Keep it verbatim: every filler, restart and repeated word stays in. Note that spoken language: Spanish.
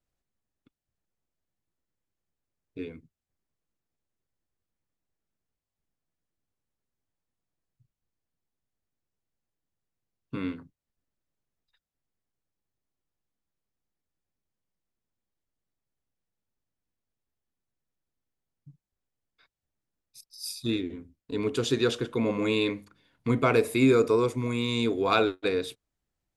Sí. Mm. Sí, y muchos sitios que es como muy, muy parecido, todos muy iguales.